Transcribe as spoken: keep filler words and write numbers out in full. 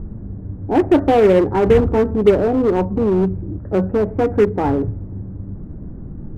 As a parent, I don't consider any of these a sacrifice.